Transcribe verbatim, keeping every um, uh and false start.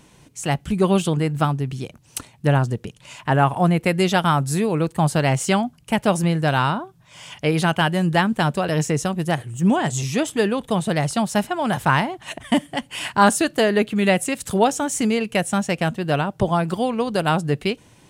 C'est la plus grosse journée de vente de billets de l'As de pique. Alors, on était déjà rendu au lot de consolation, quatorze mille dollars. Et j'entendais une dame tantôt à la réception qui disait « Dis-moi, juste le lot de consolation, ça fait mon affaire. » Ensuite, le cumulatif, trois cent six mille quatre cent cinquante-huit dollars pour un gros lot de l'As de pique.